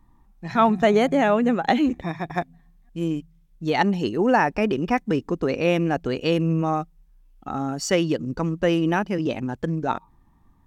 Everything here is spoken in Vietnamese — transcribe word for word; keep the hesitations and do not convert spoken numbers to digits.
Hông, tay giá trâu chứ hông phải. Ừm, vậy anh hiểu là cái điểm khác biệt của tụi em là tụi em, ơ, ờ, xây dựng công ty nó theo dạng là tinh gọn.